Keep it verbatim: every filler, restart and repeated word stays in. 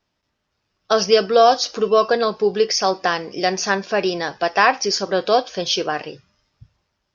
Els diablots provoquen el públic saltant, llançant farina, petards i sobretot fent xivarri.